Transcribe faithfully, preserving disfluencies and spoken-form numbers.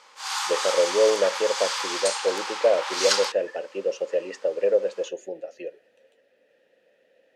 Desarrolló una cierta actividad política afiliándose al Partido Socialista Obrero desde su fundación.